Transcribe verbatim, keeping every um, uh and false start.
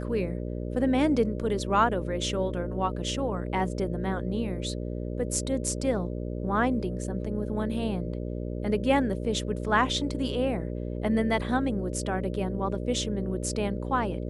queer, for the man didn't put his rod over his shoulder and walk ashore, as did the mountaineers, but stood still, winding something with one hand. And again the fish would flash into the air, and then that humming would start again while the fisherman would stand quiet,